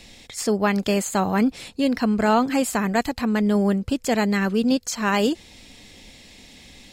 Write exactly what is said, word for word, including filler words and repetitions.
สุวรรณเกษรยื่นคำร้องให้ศาลรัฐธรรมนูญพิจารณาวินิจฉัย